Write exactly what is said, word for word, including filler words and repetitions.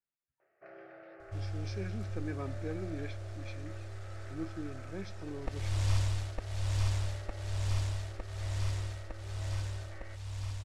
Els francesos també van perdre diversos vaixells que no feien res amb l'evacuació.